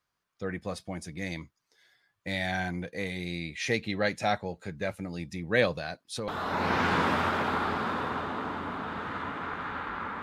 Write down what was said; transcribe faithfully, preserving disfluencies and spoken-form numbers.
thirty plus points a game. And a shaky right tackle could definitely derail that. So